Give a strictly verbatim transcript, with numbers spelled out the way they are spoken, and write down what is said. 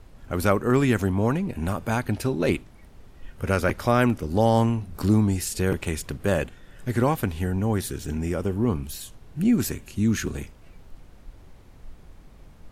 I was out early every morning and not back until late. But as I climbed the long, gloomy staircase to bed, I could often hear noises in the other rooms. Music, usually.